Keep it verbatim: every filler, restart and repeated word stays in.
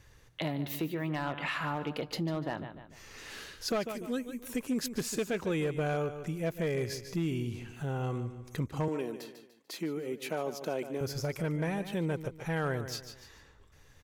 and figuring out how to get to know them. So, I, like, thinking specifically about the F A S D um, component to a child's diagnosis, I can imagine that the parents